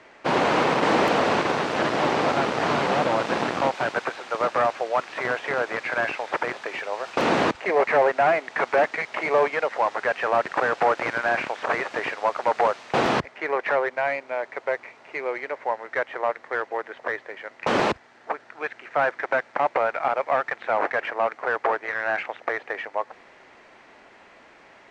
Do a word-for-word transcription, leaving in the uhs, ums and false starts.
one Sierra Sierra, the International Space Station, over. Kilo Charlie nine, Quebec, Kilo Uniform. We got you loud and clear aboard the International Space Station. Welcome aboard. And Kilo Charlie nine, uh, Quebec, Kilo Uniform. We've got you loud and clear aboard the space station. Wh Whiskey five, Quebec, Papa, out of Arkansas. We've got you loud and clear aboard the International Space Station. Welcome.